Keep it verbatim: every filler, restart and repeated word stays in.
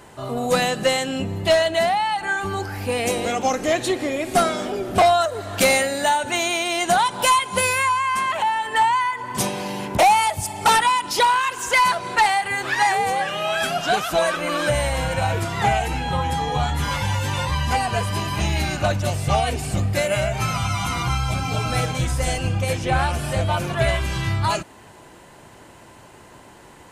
Pueden tener mujer. ¿Pero por qué, chiquita? Porque la vida que tienen es para echarse a perder. Yo soy rilera y tengo igual. Él es mi vida, yo soy su querer. Cuando me dicen que ya se va a tren.